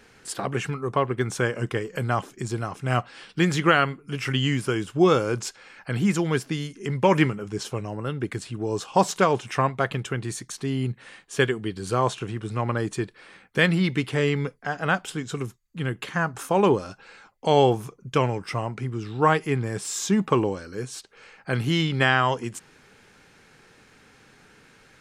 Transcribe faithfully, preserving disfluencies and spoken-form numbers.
establishment Republicans say, okay, enough is enough. Now, Lindsey Graham literally used those words, and he's almost the embodiment of this phenomenon because he was hostile to Trump back in twenty sixteen, said it would be a disaster if he was nominated. Then he became an absolute sort of, you know, camp follower of Donald Trump. He was right in there, super loyalist, and he now, it's